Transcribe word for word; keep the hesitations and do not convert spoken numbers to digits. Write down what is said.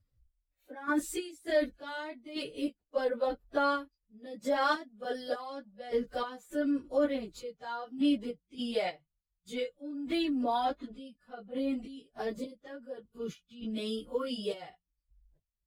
फ्रांसी सरकार दे इक प्रवक्ता नजात वल्लौद बेलकासम होरें चेतावनी दित्ती है जे उंदी मौत दी खबरें दी अजें तगर पुश्टि नेईं होई ऐ।